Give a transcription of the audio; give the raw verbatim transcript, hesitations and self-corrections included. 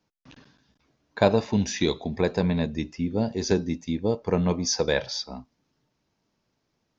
Cada funció completament additiva és additiva però no viceversa.